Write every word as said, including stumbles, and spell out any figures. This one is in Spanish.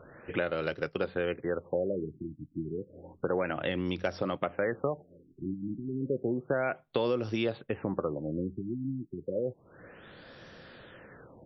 Claro, la criatura se debe criar sola y así si quiere. Pero bueno, en mi caso no pasa eso. Lamentablemente se usa todos los días, es un problema. Me dice,